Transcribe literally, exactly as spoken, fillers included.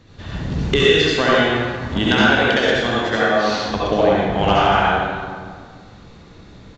It is spring. You're not going to catch sun trout a point on a high.